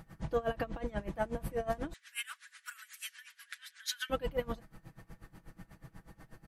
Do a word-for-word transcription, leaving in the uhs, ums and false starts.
toda la campaña vetando a Ciudadanos, pero prometiendo impulsos. Nosotros lo que queremos